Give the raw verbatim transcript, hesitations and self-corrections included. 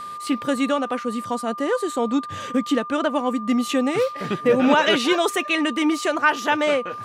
Si le président n'a pas choisi France Inter, c'est sans doute qu'il a peur d'avoir envie de démissionner. Et au moins, Régine, on sait qu'elle ne démissionnera jamais.